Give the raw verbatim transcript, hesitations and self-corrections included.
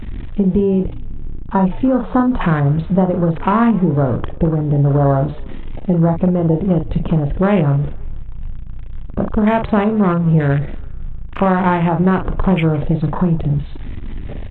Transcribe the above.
Indeed, I feel sometimes that it was I who wrote The Wind in the Willows and recommended it to Kenneth Grahame. But perhaps I am wrong here, for I have not the pleasure of his acquaintance.